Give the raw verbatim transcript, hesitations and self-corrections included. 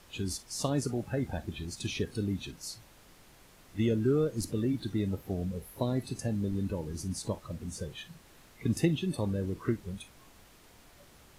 such as sizable pay packages to shift allegiance. The allure is believed to be in the form of five to ten million dollars in stock compensation, contingent on their recruitment